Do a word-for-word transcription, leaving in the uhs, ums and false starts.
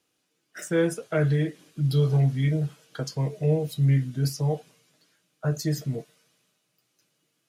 seize allée d'Haussonville, quatre-vingt-onze mille deux cents Athis-Mons